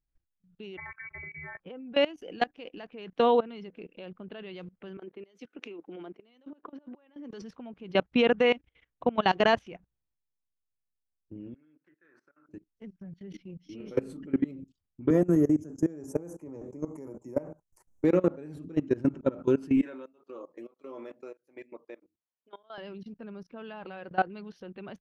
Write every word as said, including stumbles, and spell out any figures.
vidrio. En vez, la que, la que ve todo bueno dice que eh, al contrario, ella pues mantiene así porque como mantiene viendo muy cosas buenas, entonces como que ya pierde como la gracia. Mm, qué interesante. Entonces sí, Me sí. parece súper bien. Bueno, Yaritza, chévere, sabes que me tengo que retirar, pero me parece súper interesante para poder seguir hablando otro, en otro momento de este mismo tema. No, dale, Wilson, tenemos que hablar, la verdad me gustó el tema.